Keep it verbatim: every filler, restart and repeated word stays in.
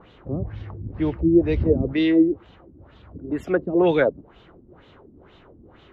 क्योंकि ये देखिए अभी इसमें चालू हो गया था,